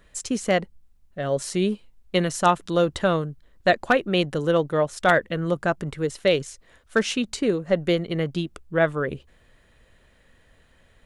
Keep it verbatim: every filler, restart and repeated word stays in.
he said. "Elsie?" in a soft, low tone that quite made the little girl start and look up into his face, for she, too, had been in a deep reverie.